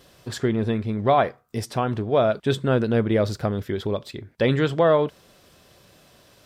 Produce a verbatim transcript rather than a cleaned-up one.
the screen, you're thinking, right, it's time to work. Just know that nobody else is coming for you. It's all up to you. Dangerous world.